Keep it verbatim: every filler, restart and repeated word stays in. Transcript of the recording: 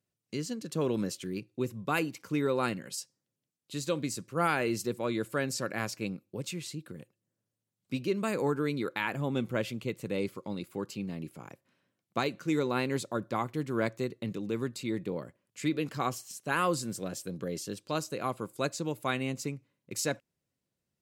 isn't a total mystery with bite clear aligners. Just don't be surprised if all your friends start asking, what's your secret? Begin by ordering your at-home impression kit today for only fourteen ninety-five. Bite clear aligners are doctor-directed and delivered to your door. Treatment costs thousands less than braces, plus they offer flexible financing, except